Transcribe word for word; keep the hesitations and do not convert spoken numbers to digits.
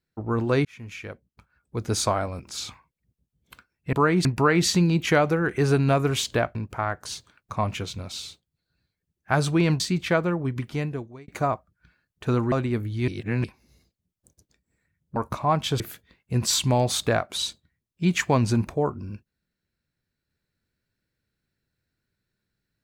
a relationship with the silence. Embrace, embracing each other is another step in Pax consciousness. As we embrace each other, we begin to wake up to the reality of unity. We're conscious in small steps. Each one's important.